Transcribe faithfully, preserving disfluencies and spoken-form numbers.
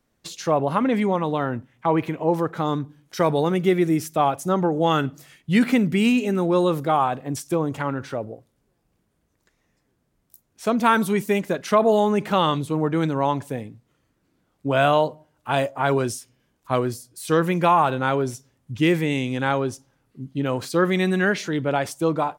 trouble. How many of you want to learn how we can overcome trouble? Let me give you these thoughts. Number one, you can be in the will of God and still encounter trouble. Sometimes we think that trouble only comes when we're doing the wrong thing. Well, I, I was I was serving God and I was giving and I was, you know, serving in the nursery, but I still got